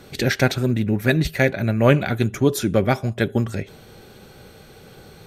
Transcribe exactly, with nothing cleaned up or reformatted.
Berichterstatterin die Notwendigkeit einer neuen Agentur zur Überwachung der Grundrechte.